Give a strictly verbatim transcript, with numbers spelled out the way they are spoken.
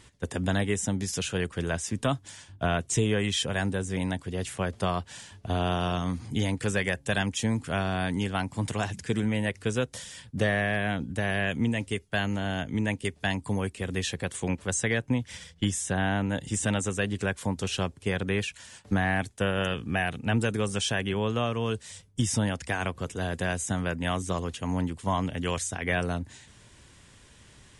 Tehát ebben egészen biztos vagyok, hogy lesz vita. Uh, célja is a rendezvénynek, hogy egyfajta uh, ilyen közeget teremtsünk, uh, nyilván kontrollált körülmények között, de, de mindenképpen, uh, mindenképpen komoly kérdéseket fogunk veszegetni, hiszen, hiszen ez az egyik legfontosabb kérdés, mert, uh, mert nemzetgazdasági oldalról iszonyat károkat lehet elszenvedni azzal, hogyha mondjuk van egy ország ellen